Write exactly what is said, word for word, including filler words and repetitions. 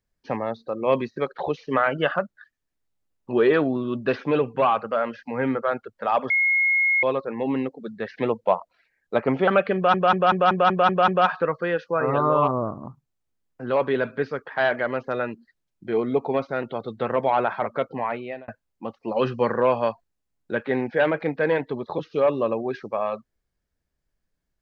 سامع يا اسطى، اللي هو بيسيبك تخش مع اي حد وايه وتدشملوا في بعض بقى، مش مهم بقى انتوا بتلعبوا غلط، المهم انكم بتدشملوا في بعض. لكن في اماكن بقى بقى بقى بقى بقى بقى بقى, بقى احترافيه شويه، اللي هو اه. اللي هو بيلبسك حاجه مثلا، بيقول لكم مثلا انتوا هتتدربوا على حركات معينه، ما تطلعوش براها. لكن في اماكن تانية انتوا بتخشوا يلا لوشوا بقى.